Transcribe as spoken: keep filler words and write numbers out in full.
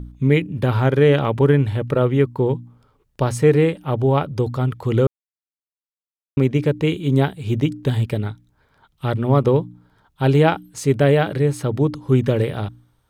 ᱢᱤᱫ ᱰᱟᱦᱟᱨ ᱨᱮ ᱟᱵᱚᱨᱮᱱ ᱦᱮᱯᱨᱟᱣᱤᱭᱟᱹ ᱠᱚ ᱯᱟᱥᱮᱨᱮ ᱟᱵᱚᱣᱟᱜ ᱫᱳᱠᱟᱱ ᱠᱷᱩᱞᱟᱹᱣ ᱮᱢ ᱤᱫᱤ ᱠᱟᱛᱮ ᱤᱧᱟᱹᱜ ᱦᱤᱸᱫᱤᱡ ᱛᱟᱦᱮᱸ ᱠᱟᱱᱟ, ᱟᱨ ᱱᱚᱶᱟ ᱫᱚ ᱟᱞᱮᱭᱟᱜ ᱥᱮᱫᱟᱭᱟᱜ ᱨᱮ ᱥᱟᱹᱵᱩᱫ ᱦᱩᱭ ᱫᱟᱲᱮᱭᱟᱜᱼᱟ ᱾